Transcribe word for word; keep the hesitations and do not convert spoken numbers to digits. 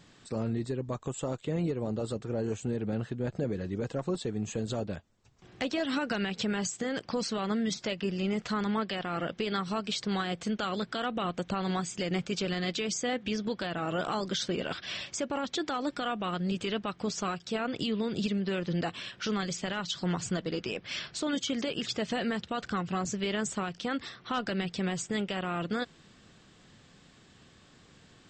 Slan lideri Bako Saakyan Yerevanda Azadlıq Radiosunun erməni xidmətinə belə deyib. Ətraflı Sevin Hüseynzadə. Əgər Haqa məhkəməsinin Kosovanın müstəqilliyini tanıma qərarı beynəlxalq ictimaiyyətin Dağlıq Qarabağda tanıması ilə nəticələnəcəksə, biz bu qərarı alqışlayırıq. Separatçı Dağlıq Qarabağın lideri Bako Saakyan iyulun iyirmi dördündə jurnalistlərə açıqlamasında belə deyib. Son üç ildə ilk dəfə mətbuat konfransı verən Saakyan Haqa məhkəməsinin qərarını